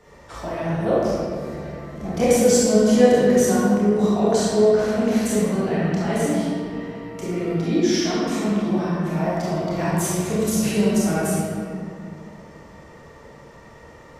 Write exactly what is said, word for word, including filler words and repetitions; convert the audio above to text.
Treuer Wirt. Der Text ist notiert im Gesangbuch Augsburg fünfzehnhunderteinunddreißig. Die Melodie stammt von Johann Walter und er hat sie fünfzehnhundertvierundzwanzig